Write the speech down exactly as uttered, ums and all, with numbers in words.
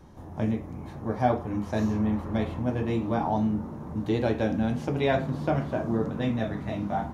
I, we're helping them, sending them information. Whether they went on and did, I don't know. And somebody else in Somerset were, but they never came back.